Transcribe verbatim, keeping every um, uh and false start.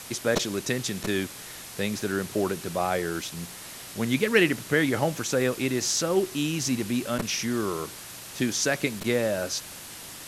special attention to things that are important to buyers. And when you get ready to prepare your home for sale, it is so easy to be unsure, to second guess